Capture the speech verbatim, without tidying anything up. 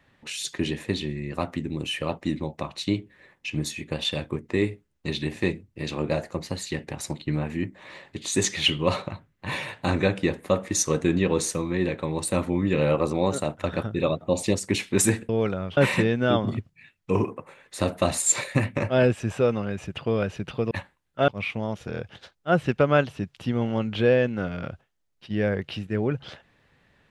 Ce que j'ai fait, j'ai rapidement, je suis rapidement parti. Je me suis caché à côté et je l'ai fait. Et je regarde comme ça s'il y a personne qui m'a vu. Et tu sais ce que je vois? Un gars qui a pas pu se retenir au sommet, il a commencé à vomir. Et heureusement, ça n'a pas capté leur attention ce que je faisais. Oh là, ah, c'est énorme. Oh, ça passe. Ouais, c'est ça, non, mais c'est trop, ouais, c'est trop drôle. Ah, franchement, c'est ah, c'est pas mal ces petits moments de gêne euh, qui, euh, qui se déroulent.